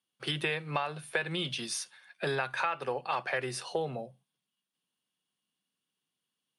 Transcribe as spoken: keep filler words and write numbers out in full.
Rapide malfermiĝis, el la kadro aperis homo.